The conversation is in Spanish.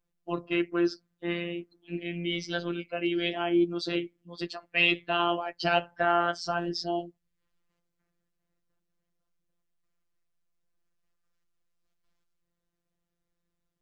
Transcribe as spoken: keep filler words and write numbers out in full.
porque pues eh, en, en islas o en el Caribe hay, no sé, no sé, champeta, bachata, salsa.